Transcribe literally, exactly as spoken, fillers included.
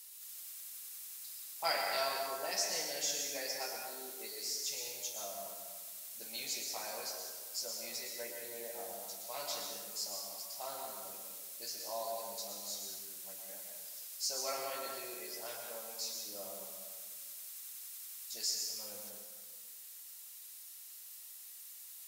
Alright, now the last thing I'm going to show you guys how to do is change um, the music files. So music right here, um, there's a bunch of different songs, tons of them. This is all different songs for Minecraft. So what I'm going to do is I'm going to um, just, I'm going to